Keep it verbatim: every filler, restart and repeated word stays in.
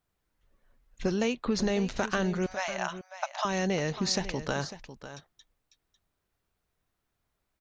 The lake was named for Andrew Mayer, a pioneer who settled there.